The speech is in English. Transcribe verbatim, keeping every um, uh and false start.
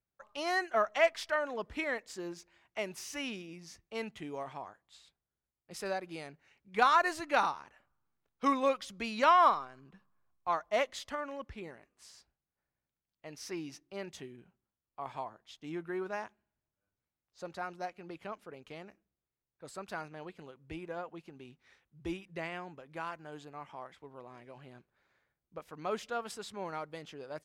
in or external appearances and sees into our hearts. Let me say that again. God is a God who looks beyond our external appearance and sees into our hearts. Do you agree with that? Sometimes that can be comforting, can't it? Because sometimes, man, we can look beat up, we can be beat down, but God knows in our hearts we're relying on Him. But for most of us this morning, I would venture that that's